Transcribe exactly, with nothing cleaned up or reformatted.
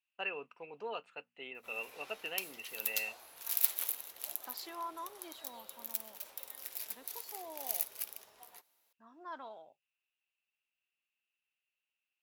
彼を今後どう扱っていいのかが分かってないんですよね。私は何でしょう、そのそれこそなんだろ